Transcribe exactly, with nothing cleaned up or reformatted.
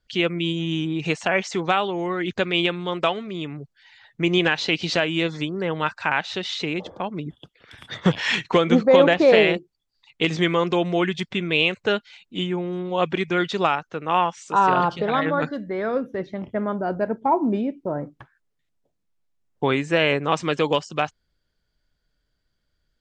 que ia me ressarcir o valor e também ia me mandar um mimo. Menina, achei que já ia vir, né, uma caixa cheia de palmito. E Quando, veio quando o é fé, quê? eles me mandou molho de pimenta e um abridor de lata. Nossa senhora, Ah, que pelo amor raiva. de Deus, você tinha que ter mandado era o palmito, ó. Pois é, nossa, mas eu gosto